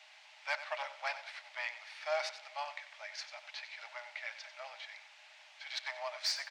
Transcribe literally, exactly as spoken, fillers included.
Their product went from being the first in the marketplace for that particular wound care technology to just being one of six